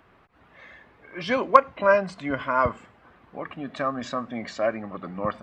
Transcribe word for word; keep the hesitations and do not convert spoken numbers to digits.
Gilles, what plans do you have? What can you tell me something exciting about the north